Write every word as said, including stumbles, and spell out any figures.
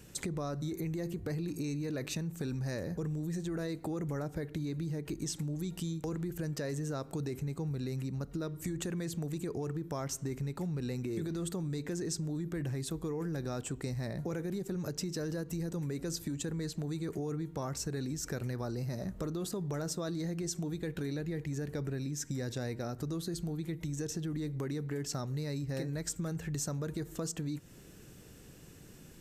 उसके बाद ये इंडिया की पहली एरियल एक्शन फिल्म है। और मूवी से जुड़ा एक और बड़ा फैक्ट ये भी है कि इस मूवी की और भी फ्रेंचाइजेस आपको देखने को मिलेंगी, मतलब फ्यूचर में इस मूवी के और भी पार्ट्स देखने को मिलेंगे, क्योंकि दोस्तों मेकर्स इस मूवी पे ढाई सौ करोड़ लगा चुके हैं। और अगर ये फिल्म अच्छी चल जाती है तो मेकर्स फ्यूचर में इस मूवी के और भी पार्ट्स रिलीज करने वाले हैं। पर दोस्तों बड़ा सवाल यह है कि इस मूवी का ट्रेलर या टीजर कब रिलीज किया जाएगा। तो दोस्तों इस मूवी के टीजर से जुड़ी एक बड़ी अपडेट सामने आई है। नेक्स्ट मंथ दिसंबर के फर्स्ट वीक